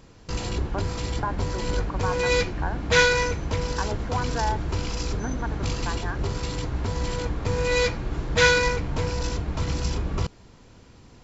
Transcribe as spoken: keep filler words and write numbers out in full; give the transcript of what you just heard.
bardzo się ukrokowałam na musical, ale czułam, że no nie ma tego pytania.